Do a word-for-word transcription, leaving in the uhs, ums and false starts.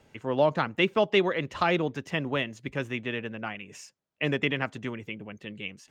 for a long time. They felt they were entitled to ten wins because they did it in the nineties and that they didn't have to do anything to win ten games.